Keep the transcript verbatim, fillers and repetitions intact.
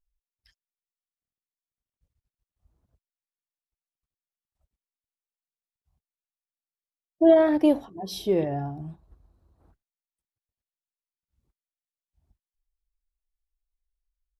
对啊，还可以滑雪啊。